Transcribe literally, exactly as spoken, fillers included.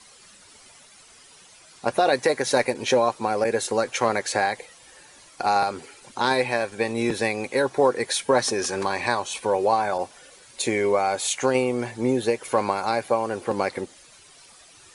I thought I'd take a second and show off my latest electronics hack. Um, I have been using Airport Expresses in my house for a while to uh, stream music from my iPhone and from my computer